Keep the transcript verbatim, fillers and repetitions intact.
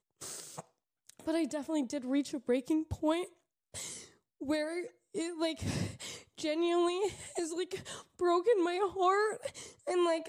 But I definitely did reach a breaking point where it, like, genuinely has, like, broken my heart. And, like,